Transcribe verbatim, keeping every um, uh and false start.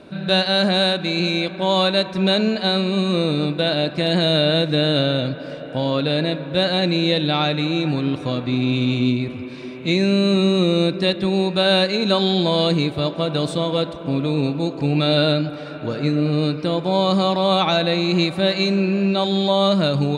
نبأها به قالت من أنبأك هذا قال نبأني العليم الخبير إن تتوبا إلى الله فقد صغت قلوبكما وإن تظاهرا عليه فإن الله هو